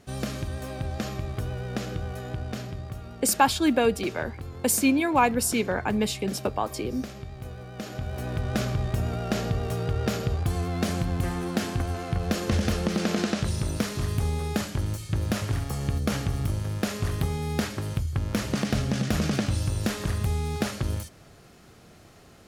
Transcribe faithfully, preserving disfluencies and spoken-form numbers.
especially Bo Deaver, a senior wide receiver on Michigan's football team.